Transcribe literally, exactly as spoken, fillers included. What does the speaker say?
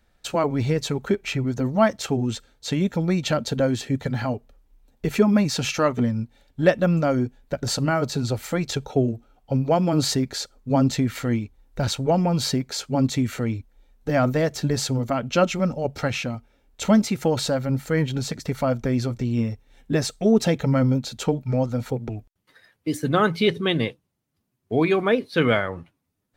That's why we're here to equip you with the right tools so you can reach out to those who can help. If your mates are struggling, let them know that the Samaritans are free to call on one one six, one two three. That's one one six, one two three. They are there to listen without judgment or pressure, twenty-four seven, three hundred sixty-five days of the year. Let's all take a moment to talk more than football. It's the ninetieth minute. All your mates around.